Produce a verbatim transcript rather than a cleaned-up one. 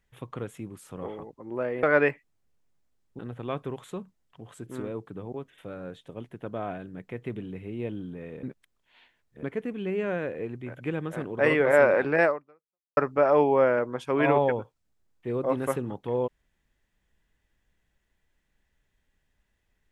بفكر اسيبه الصراحة. والله اشتغل ايه؟ انا طلعت رخصة، رخصة مم. سواقة وكده هوت، فاشتغلت تبع المكاتب اللي هي ال- المكاتب اللي هي اللي بيجي لها مثلا اوردرات ايوه، مثلا. آه، اللي هي اوردرات بقى ومشاوير وكده. اه، اه تودي ناس فاهمك. المطار.